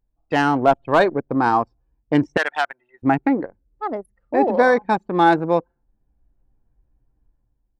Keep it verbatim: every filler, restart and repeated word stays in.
down, left to right with the mouse instead of having to use my finger. That is cool. It's very customizable.